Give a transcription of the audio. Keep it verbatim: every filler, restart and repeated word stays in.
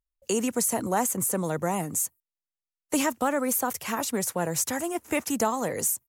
eighty percent less than similar brands. They have buttery soft cashmere sweaters starting at fifty dollars.